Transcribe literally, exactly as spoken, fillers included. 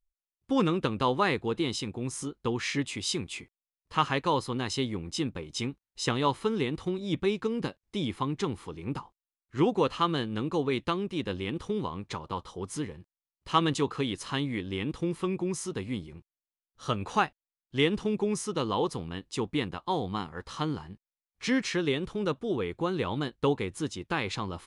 不能等到外国电信公司都失去兴趣。他还告诉那些涌进北京想要分联通一杯羹的地方政府领导，如果他们能够为当地的联通网找到投资人，他们就可以参与联通分公司的运营。很快，联通公司的老总们就变得傲慢而贪婪，支持联通的部委官僚们都给自己戴上了